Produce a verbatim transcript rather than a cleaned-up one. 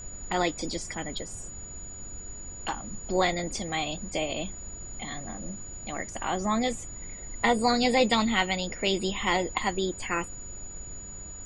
I like to just kind of just um, blend into my day, and um, it works out. As long as, as long as I don't have any crazy he heavy tasks